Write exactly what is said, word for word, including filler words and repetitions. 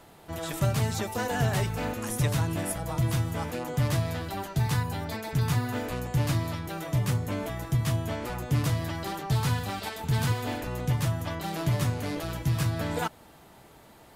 شفري شفري استيقان صباح